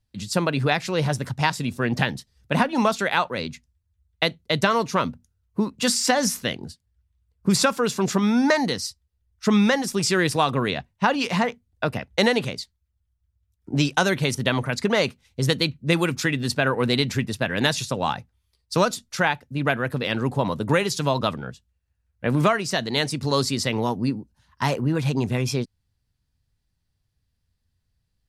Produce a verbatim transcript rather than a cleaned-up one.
somebody who actually has the capacity for intent. But how do you muster outrage at, at Donald Trump, who just says things, who suffers from tremendous, tremendously serious logorrhea? How do you, how, okay, in any case, the other case the Democrats could make is that they, they would have treated this better, or they did treat this better, and that's just a lie. So let's track the rhetoric of Andrew Cuomo, the greatest of all governors. Right? We've already said that Nancy Pelosi is saying, well, we I, we were taking it very seriously.